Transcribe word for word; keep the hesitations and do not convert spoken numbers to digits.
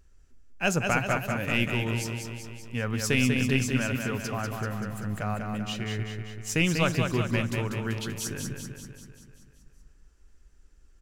As a backup for the Eagles, you know, we've seen a decent amount of field time from, from Gardner Minshew. Seems like a good mentor to Richardson.